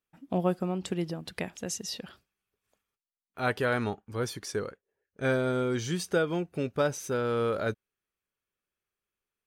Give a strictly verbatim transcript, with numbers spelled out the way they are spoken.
On recommande tous les deux en tout cas, ça c'est sûr. Ah carrément, vrai succès ouais. Euh, juste avant qu'on passe à, à